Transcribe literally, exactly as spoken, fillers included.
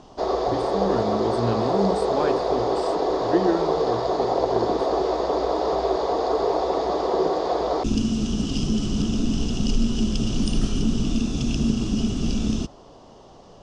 Before him was an enormous white horse, rearing over hot earth.